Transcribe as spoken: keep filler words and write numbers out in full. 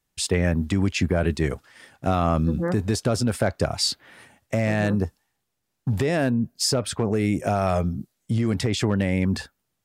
stand, do what you got to do. Um, mm-hmm. th- this doesn't affect us. And mm-hmm. then subsequently, um, you and Tayshia were named